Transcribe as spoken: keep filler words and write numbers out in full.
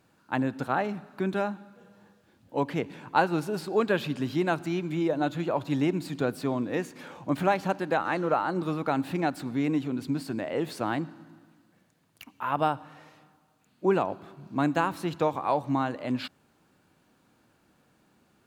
Eine drei, Günther? Okay, also es ist unterschiedlich, je nachdem, wie natürlich auch die Lebenssituation ist. Und vielleicht hatte der ein oder andere sogar einen Finger zu wenig und es müsste eine elf sein. Aber Urlaub, man darf sich doch auch mal entscheiden.